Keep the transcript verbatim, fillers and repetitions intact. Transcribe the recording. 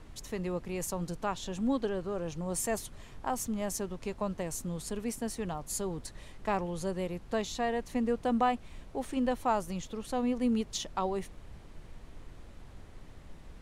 Defendeu a criação de taxas moderadoras no acesso, à semelhança do que acontece no Serviço Nacional de Saúde. Carlos Adérito Teixeira defendeu também o fim da fase de instrução e limites ao